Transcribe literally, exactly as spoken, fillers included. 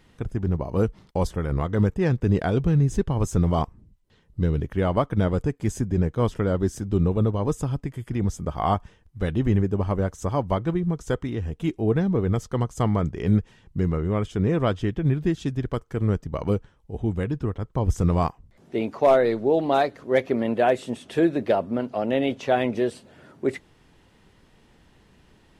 කර තිබෙන බව ඕස්ට්‍රේලියානු අගමැති ඇන්තනි ඇල්බනීසි පවසනවා. මෙවැනි ක්‍රියාවක් නැවත කිසි දිනක ඕස්ට්‍රේලියාවේ සිදු නොවන බව සහතික කිරීම සඳහා වැඩි විනිවිද භාවයක් සහ වගවීමක් සැපිය හැකි ඕනෑම වෙනස්කමක් සම්බන්ධයෙන් මෙම විමර්ශනයේ රජයට නිර්දේශ ඉදිරිපත් කරනු ඇති බව ඔහු වැඩිදුරටත් පවසනවා. The inquiry will make recommendations to the government on any changes which